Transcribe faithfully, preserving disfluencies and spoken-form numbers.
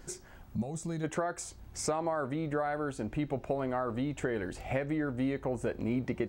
Mostly to trucks, some R V drivers and people pulling R V trailers, heavier vehicles that need to get